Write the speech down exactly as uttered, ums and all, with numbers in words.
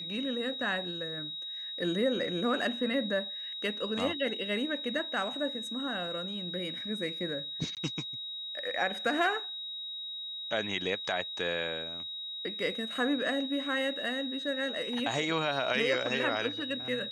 الجيل اللي هي بتاع ال- اللي هي اللي هو الألفينات ده. كانت أغنية اه. غري- غريبة كده بتاع واحدة كان اسمها رنين، باين حاجة زي كده. عرفتها؟ انهي اللي هي بتاعت آه، ك- كانت حبيب قلبي حياة قلبي شغال هي. ايوه هي ايوه ايوه كلها بتقولش غير عارف. كده.